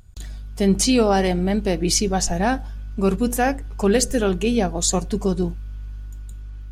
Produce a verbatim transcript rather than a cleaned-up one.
Tentsioaren menpe bizi bazara, gorputzak kolesterol gehiago sortuko du.